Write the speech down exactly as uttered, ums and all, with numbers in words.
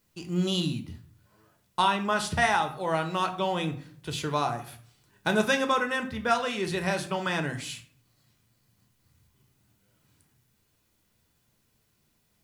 need. I must have, or I'm not going to survive. And the thing about an empty belly is it has no manners.